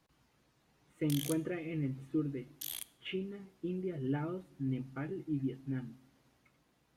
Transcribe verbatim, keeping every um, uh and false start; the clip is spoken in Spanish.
Se encuentra en el sur de China, India, Laos, Nepal y Vietnam.